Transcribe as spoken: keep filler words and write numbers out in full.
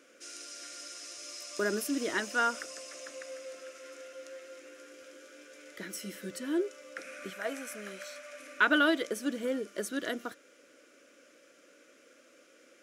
Oder müssen wir die einfach ganz viel füttern? Ich weiß es nicht. Aber Leute, es wird hell. Es wird einfach